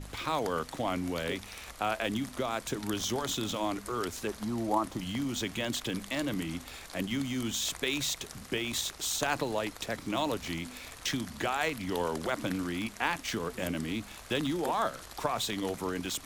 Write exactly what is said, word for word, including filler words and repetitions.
power, Quan Wei, uh, and you've got resources on Earth that you want to use against an enemy, and you use space-based satellite technology to guide your weaponry at your enemy, then you are crossing over into space.